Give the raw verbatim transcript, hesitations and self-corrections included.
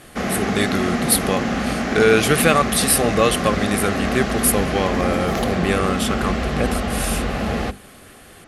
journée de, de spa. Euh, je vais faire un petit sondage parmi les invités pour savoir euh, combien chacun peut être.